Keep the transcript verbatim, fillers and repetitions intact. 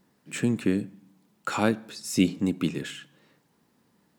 Çünkü kalp zihni bilir.